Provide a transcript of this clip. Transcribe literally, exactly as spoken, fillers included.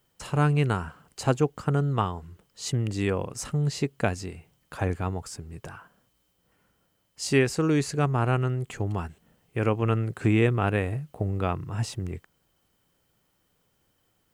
사랑이나 자족하는 마음, 심지어 상식까지 갉아먹습니다. 씨에스 루이스가 말하는 교만, 여러분은 그의 말에 공감하십니까?